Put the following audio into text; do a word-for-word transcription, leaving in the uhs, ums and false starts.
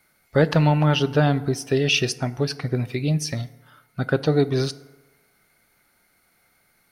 Поэтому мы ожидаем предстоящей Стамбульской конференции, на которой, безусловно,